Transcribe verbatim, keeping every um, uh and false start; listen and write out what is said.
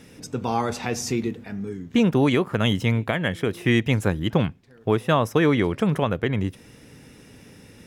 The virus has seeded and moved. 病毒有可能已经感染社区并在移动。我需要所有有症状的北领地区